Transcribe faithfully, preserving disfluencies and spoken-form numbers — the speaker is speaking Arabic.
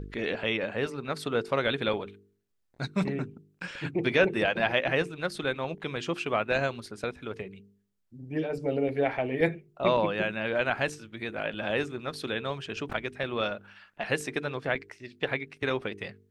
ك- هي... هيظلم نفسه اللي هيتفرج عليه في الاول. مم. بجد يعني هي... هيظلم نفسه لانه ممكن ما يشوفش بعدها مسلسلات حلوه تاني. دي الازمه اللي انا فيها حاليا. اه يعني انا حاسس بكده، اللي هيظلم نفسه لانه مش هيشوف حاجات حلوه، هيحس كده انه في حاجات كتير، في حاجات كتير قوي فايتاه.